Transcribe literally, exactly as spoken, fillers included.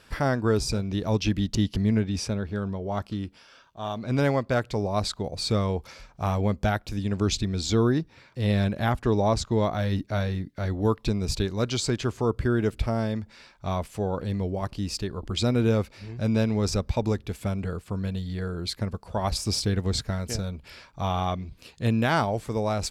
Congress and the L G B T Community Center here in Milwaukee. Um, and then I went back to law school. So I uh, went back to the University of Missouri. And after law school, I, I, I worked in the state legislature for a period of time uh, for a Milwaukee state representative, mm-hmm. and then was a public defender for many years, kind of across the state of Wisconsin. Yeah. Um, and now, for the last